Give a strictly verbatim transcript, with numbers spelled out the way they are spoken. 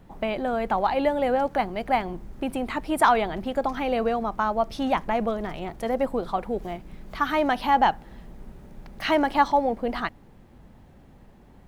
เป๊ะเลยแต่ว่าไอ้เรื่องเลเวลแกร่งไม่แกร่งจริงๆถ้าพี่จะเอาอย่างนั้นพี่ก็ต้องให้เลเวลมาป้าว่าพี่อยากได้เบอร์ไหนอ่ะจะได้ไปคุยกับเขาถูกไงถ้าให้มาแค่แบบให้มาแค่ข้อมูลพื้นฐาน